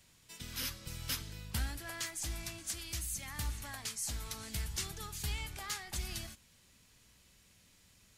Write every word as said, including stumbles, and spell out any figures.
Quando a gente se apaixona, tudo fica